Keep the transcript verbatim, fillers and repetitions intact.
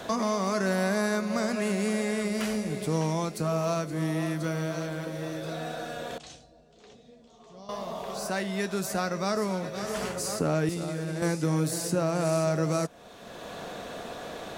Mani Chota Bibe Sayyidu Sarvaru Sayyidu Sarvaru